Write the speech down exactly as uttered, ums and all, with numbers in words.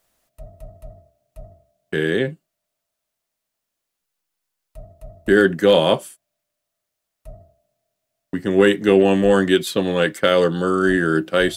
Okay. Jared Goff. We can wait and go one more and get someone like Kyler Murray or Tyson